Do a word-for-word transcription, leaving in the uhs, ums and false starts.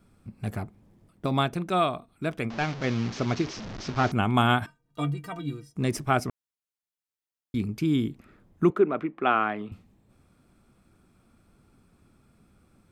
นะครับต่อมาท่านก็รับแต่งตั้งเป็นสมาชิกสภาสนามม้าตอนที่เข้าไปอยู่ในสภาหญิงที่ลุกขึ้นมาอภิปราย